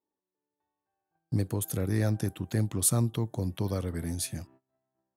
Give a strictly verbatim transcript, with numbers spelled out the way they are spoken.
Me postraré ante tu templo santo con toda reverencia.